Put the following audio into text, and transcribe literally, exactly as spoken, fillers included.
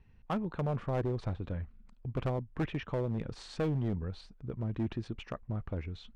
I will come on Friday or Saturday, but our British colony are so numerous that my duties obstruct my pleasures.